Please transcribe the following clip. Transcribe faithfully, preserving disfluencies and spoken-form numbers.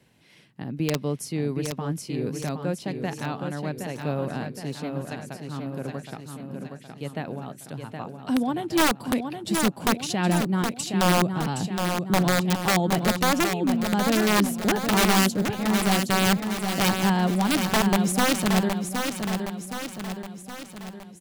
Uh, be able to uh, be respond able to, to you. So go check that out on our website. Go uh, to shameless sex dot com. Go to workshops. Get that while it's still hot. I want to do a quick, just a quick shout out, not to Long at all, but if there's any mothers or fathers or parents out there that want to find a resource, another resource, another resource, another resource, another resource.